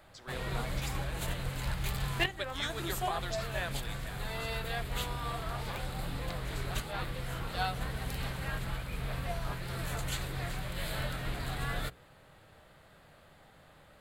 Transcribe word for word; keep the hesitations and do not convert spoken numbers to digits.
It's real what I just said. But you and your father's family have.